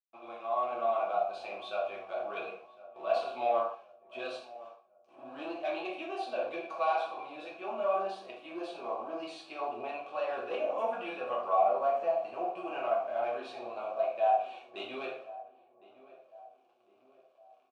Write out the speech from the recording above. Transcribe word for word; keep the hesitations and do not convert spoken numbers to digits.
going on and on about the same subject, but really, less is more. Just really, I mean, if you listen to good classical music, you'll notice, if you listen to a really skilled wind player, they don't overdo the vibrato like that. They don't do it on, on every single note like that. They do it